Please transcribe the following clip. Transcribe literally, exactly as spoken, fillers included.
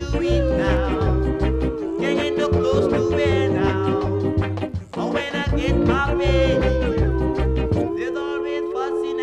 Sweet now, getting no close to it now. Oh, when I get my baby.